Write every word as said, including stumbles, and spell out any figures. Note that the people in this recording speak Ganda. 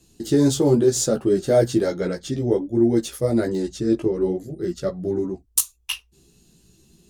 eky'ensonda essatu ekya kiragala kiri waggulu w'ekifaananyi ekyetooloovu ekya bbululu.